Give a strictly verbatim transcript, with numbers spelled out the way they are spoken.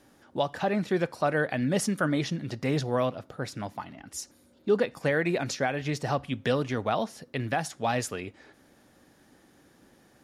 while cutting through the clutter and misinformation in today's world of personal finance. You'll get clarity on strategies to help you build your wealth, invest wisely,